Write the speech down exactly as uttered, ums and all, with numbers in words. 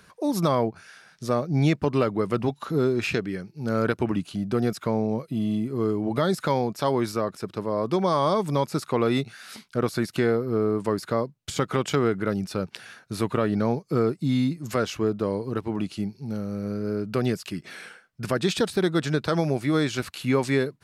uznał za niepodległe według siebie republiki Doniecką i Ługańską. Całość zaakceptowała Duma, a w nocy z kolei rosyjskie wojska przekroczyły granicę z Ukrainą i weszły do Republiki Donieckiej. dwadzieścia cztery godziny temu mówiłeś, że w Kijowie